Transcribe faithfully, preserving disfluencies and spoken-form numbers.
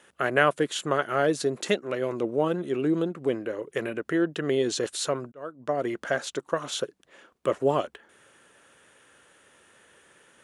I now fixed my eyes intently on the one illumined window, and it appeared to me as if some dark body passed across it. But what?